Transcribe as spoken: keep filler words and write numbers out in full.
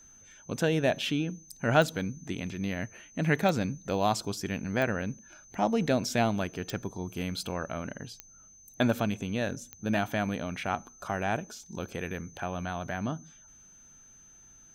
will tell you that she, her husband, the engineer, and her cousin, the law school student and veteran, probably don't sound like your typical game store owners. And the funny thing is, the now family-owned shop, Card Addicts, located in Pelham, Alabama,